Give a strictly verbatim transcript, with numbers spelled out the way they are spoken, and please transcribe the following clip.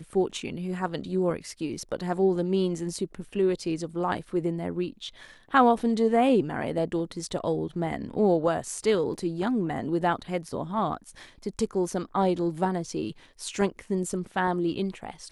fortune, who haven't your excuse, but have all the means and superfluities of life within their reach, how often do they marry their daughters to old men, or, worse still, to young men without heads or hearts, to tickle some idle vanity, strengthen some family interest,